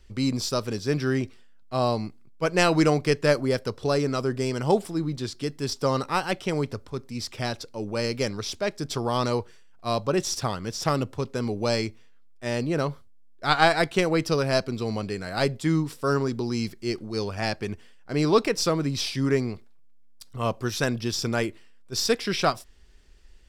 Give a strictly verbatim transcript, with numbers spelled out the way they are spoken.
Embiid and stuff in his injury. Um, but now we don't get that. We have to play another game, and hopefully we just get this done. I, I can't wait to put these cats away. Again, respect to Toronto, uh, but it's time. It's time to put them away. And, you know, I, I can't wait till it happens on Monday night. I do firmly believe it will happen. I mean, look at some of these shooting uh, percentages tonight. The Sixers shot